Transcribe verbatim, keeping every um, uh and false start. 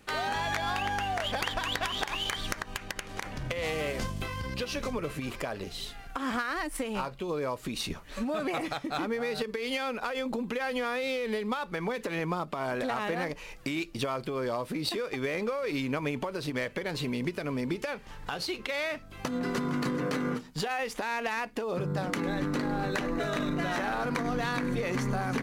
eh, yo soy como los fiscales. Ajá, sí. Actúo de oficio. Muy bien. A mí me dicen, Piñón, hay un cumpleaños ahí en el mapa, me muestran el mapa, claro. Apenas, y yo actúo de oficio y vengo y no me importa si me esperan, si me invitan o no me invitan. Así que ya está la torta, ya está la torta, se armó la fiesta.